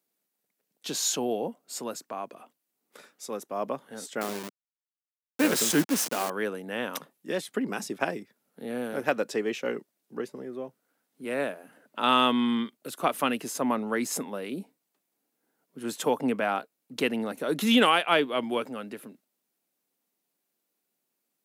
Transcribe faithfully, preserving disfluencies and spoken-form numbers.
just saw Celeste Barber. Celeste Barber, yeah. Australian. Bit of a superstar, really, now. Yeah, she's pretty massive, hey? Yeah. I've had that T V show recently as well. Yeah. Um, it was quite funny because someone recently which was talking about getting like... Because, you know, I, I, I'm working on different